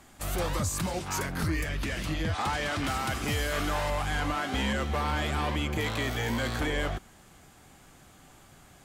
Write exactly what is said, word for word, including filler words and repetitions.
For the smoke to clear, you hear? I am not here, nor am I nearby. I'll be kicking in the clear.